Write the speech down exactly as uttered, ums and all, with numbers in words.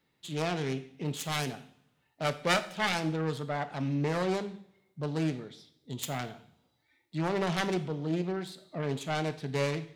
Christianity in China. At that time, there was about a million believers in China. Do you want to know how many believers are in China today?